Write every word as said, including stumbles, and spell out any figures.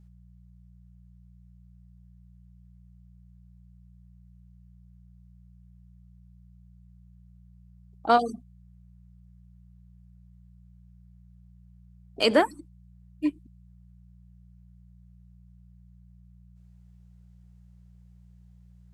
اه. ايه ده؟